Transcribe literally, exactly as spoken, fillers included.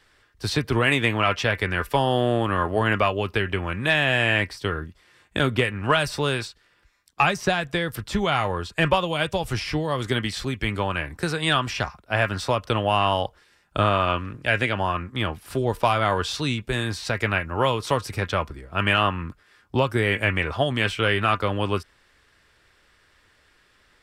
to sit through anything without checking their phone or worrying about what they're doing next or, you know, getting restless. I sat there for two hours. And by the way, I thought for sure I was going to be sleeping going in because, you know, I'm shot. I haven't slept in a while. Um, I think I'm on, you know, four or five hours sleep, and it's the second night in a row. It starts to catch up with you. I mean, I'm luckily I made it home yesterday. Knock on wood. Let's